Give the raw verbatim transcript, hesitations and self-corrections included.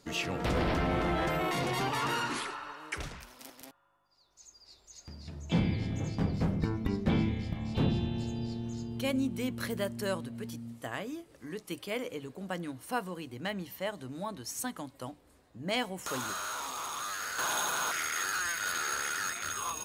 Canidé prédateur de petite taille, le teckel est le compagnon favori des mammifères de moins de cinquante ans, mère au foyer.